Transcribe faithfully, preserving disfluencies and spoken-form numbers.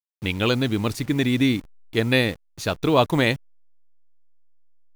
നിങ്ങൾ എന്നെ വിമർശിക്കുന്ന രീതി എന്നെ ശത്രുവാക്കുമേ.